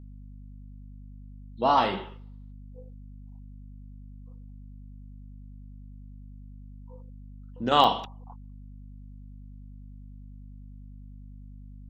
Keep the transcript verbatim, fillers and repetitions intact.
Vai. No.